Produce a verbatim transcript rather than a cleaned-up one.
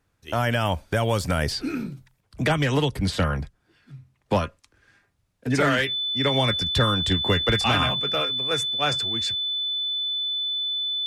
I know. That was nice. Got me a little concerned. But it's all right. You don't want it to turn too quick, but it's not. I know, but the, the, last, the last two weeks